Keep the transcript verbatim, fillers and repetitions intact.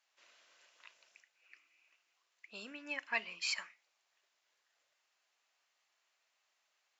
имени Олеся.